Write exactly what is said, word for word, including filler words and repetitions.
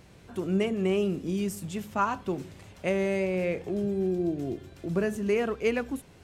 Neném, isso, de fato, é, o, o brasileiro, ele acostuma